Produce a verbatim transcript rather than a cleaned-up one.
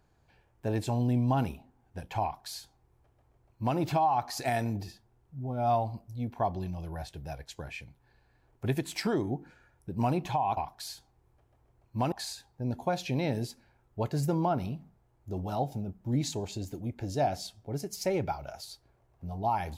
that it's only money that talks. Money talks, and, well, you probably know the rest of that expression. But if it's true that money talks, money, then the question is, what does the money, the wealth, and the resources that we possess, what does it say about us and the lives